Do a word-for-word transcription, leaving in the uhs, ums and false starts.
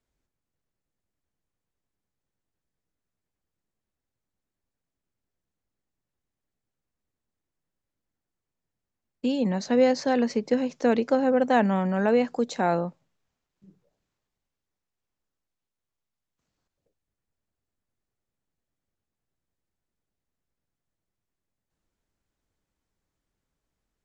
Sí, no sabía eso de los sitios históricos, de verdad, no, no lo había escuchado.